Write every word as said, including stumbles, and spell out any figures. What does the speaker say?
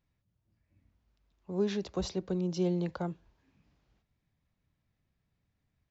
выжить после понедельника